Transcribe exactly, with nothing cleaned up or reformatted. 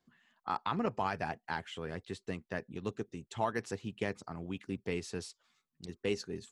Uh, I'm going to buy that, actually. I just think that you look at the targets that he gets on a weekly basis, is basically his